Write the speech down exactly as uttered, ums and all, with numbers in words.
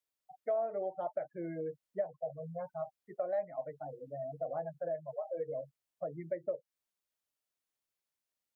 ก็รู้ครับแต่คืออย่างของวันเนี้ยครับคือตอนแรกเนี่ยเอาไปใส่ไว้แล้วแต่ว่านักแสดงบอกว่าเออเดี๋ยวขอยืมไปจด